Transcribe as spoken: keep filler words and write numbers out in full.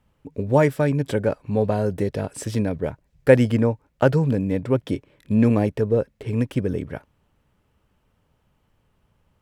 Wifi ꯅꯠꯇ꯭ꯔꯒ mobile data ꯁꯤꯖꯤꯟꯅꯕ꯭ꯔꯥ? ꯀꯔꯤꯒꯤꯅꯣ ꯑꯗꯣꯝꯅ ꯅꯦꯠꯋꯔꯛꯀꯤ ꯅꯨꯡꯉꯥꯏꯇꯕ ꯊꯦꯡꯅꯈꯤꯕ ꯂꯩꯕ꯭ꯔꯥ?